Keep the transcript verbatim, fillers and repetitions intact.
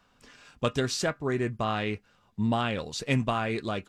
but they're separated by miles and by like